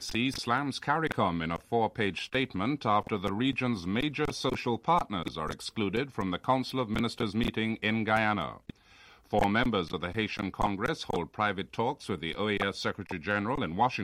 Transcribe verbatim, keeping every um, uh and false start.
C slams CARICOM in a four-page statement after the region's major social partners are excluded from the Council of Ministers meeting in Guyana. Four members of the Haitian Congress hold private talks with the O A S Secretary General in Washington